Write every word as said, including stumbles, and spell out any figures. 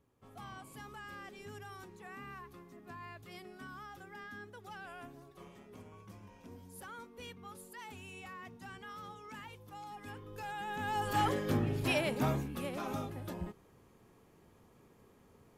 For somebody who don't try, I've been all around the world. Some people say I done all right for a girl. Oh, yeah, yeah.